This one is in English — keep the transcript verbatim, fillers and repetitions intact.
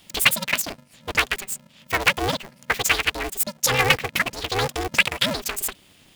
From the miracle of which I have had the honor to speak, General Malcolm probably have remained an implacable enemy of Charles the Second.